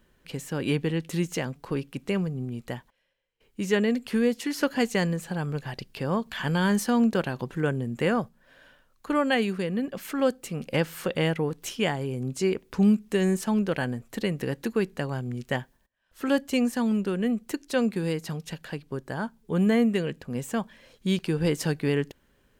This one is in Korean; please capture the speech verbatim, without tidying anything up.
해서 예배를 드리지 않고 있기 때문입니다. 이전에는 교회에 출석하지 않는 사람을 가리켜 가난한 성도라고 불렀는데요. 코로나 이후에는 플로팅, 에프 엘 오 티 아이 엔 지, 붕뜬 성도라는 트렌드가 뜨고 있다고 합니다. 플로팅 성도는 특정 교회에 정착하기보다 온라인 등을 통해서 이 교회, 저 교회를